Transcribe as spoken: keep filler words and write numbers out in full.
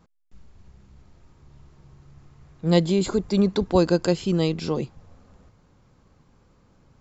надеюсь хоть ты не тупой как афина и джой